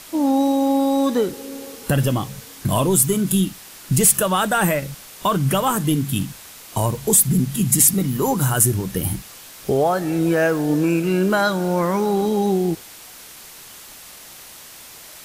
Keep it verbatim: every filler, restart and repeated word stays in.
ऊद। तर्जमा, और उस दिन की जिसका वादा है, और गवाह दिन की, और उस दिन की जिसमें लोग हाजिर होते हैं। वल यौमिल मौऊद।